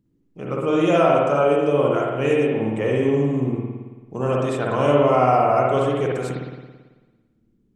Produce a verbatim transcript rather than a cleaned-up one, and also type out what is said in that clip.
El otro día estaba viendo las redes, como que hay un, una noticia nueva, algo así que está así.